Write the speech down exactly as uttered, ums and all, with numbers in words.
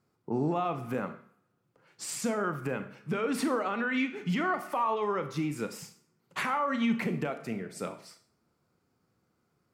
Love them. Serve them. Those who are under you, you're a follower of Jesus. How are you conducting yourselves?